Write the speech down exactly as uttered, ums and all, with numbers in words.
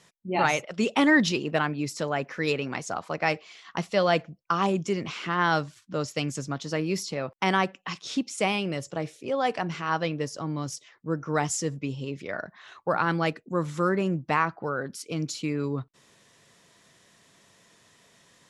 Yes. Right. The energy that I'm used to like creating myself. Like I, I feel like I didn't have those things as much as I used to. And I, I keep saying this, but I feel like I'm having this almost regressive behavior where I'm like reverting backwards into